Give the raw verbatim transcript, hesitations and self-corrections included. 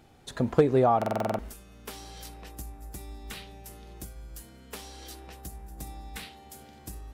It's completely auto.